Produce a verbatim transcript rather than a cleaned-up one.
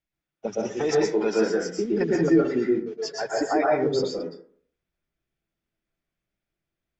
dass die Facebook-Präsenz intensiver pflegen wird als die eigene Website.